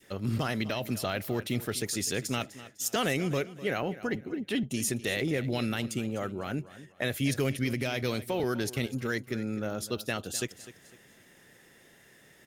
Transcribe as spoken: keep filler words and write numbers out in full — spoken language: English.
the Miami Dolphin side, fourteen for sixty-six. Not stunning, but, you know, pretty, pretty decent day. He had one nineteen-yard run. And if he's going to be the guy going forward, as Kenyon Drake and uh, slips down to six.